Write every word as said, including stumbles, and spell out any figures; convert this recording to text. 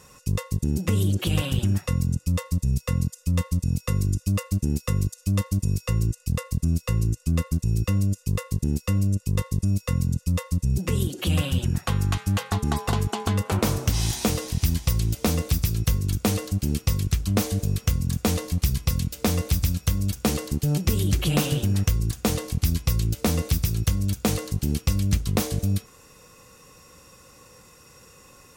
B-Game. B-Game. B-Game.